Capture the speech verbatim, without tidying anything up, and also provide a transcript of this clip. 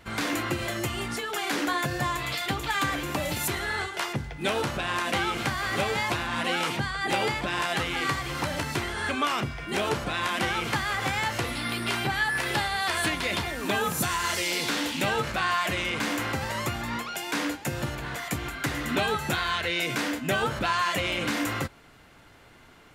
Nobody, nobody, nobody. Come on, nobody. Sing it. Nobody, nobody. Nobody, nobody.